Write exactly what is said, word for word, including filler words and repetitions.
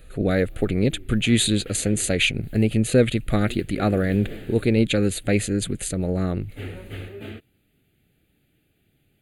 way of putting it, produces a sensation, and the Conservative Party at the other end look in each other's faces with some alarm.